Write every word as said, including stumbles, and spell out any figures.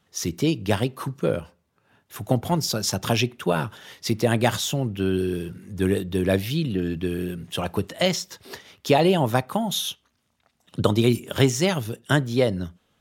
c'était Gary Cooper. Il faut comprendre sa, sa trajectoire. C'était un garçon de, de, de la ville, de, sur la côte Est, qui allait en vacances dans des réserves indiennes.